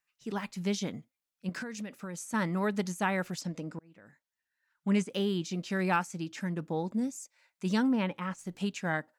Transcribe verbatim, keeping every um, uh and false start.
He lacked vision, encouragement for his son, nor the desire for something greater. When his age and curiosity turned to boldness, the young man asked the patriarch,